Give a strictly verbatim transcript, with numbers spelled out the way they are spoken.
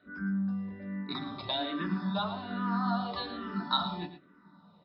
In keinen Laden an